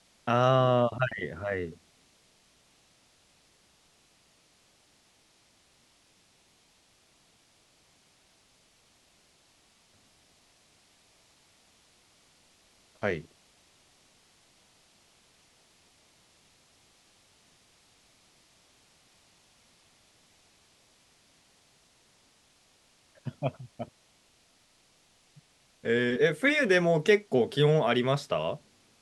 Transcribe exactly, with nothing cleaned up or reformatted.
ああ、はいはい。はい。えーえ、冬でも結構気温ありました？